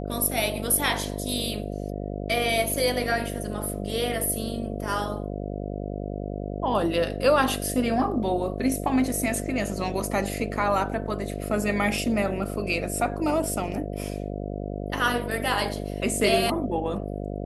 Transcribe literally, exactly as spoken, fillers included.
Consegue. Você acha que é, seria legal a gente fazer uma fogueira assim e tal? Olha, eu acho que seria uma boa, principalmente assim as crianças vão gostar de ficar lá pra poder tipo fazer marshmallow na fogueira. Sabe como elas são, né? Ah, é verdade. Aí seria É, uma boa.